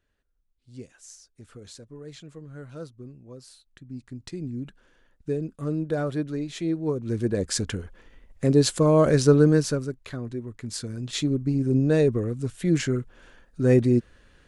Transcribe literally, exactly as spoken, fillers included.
Yes, if her separation from her husband was to be continued, then undoubtedly she would live at Exeter, and as far as the limits of the county were concerned, she would be the neighbour of the future Lady